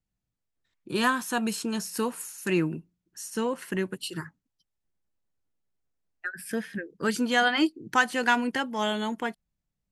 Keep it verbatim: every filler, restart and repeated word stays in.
E essa bichinha sofreu. Sofreu pra tirar. Ela sofreu. Hoje em dia ela nem pode jogar muita bola, não pode.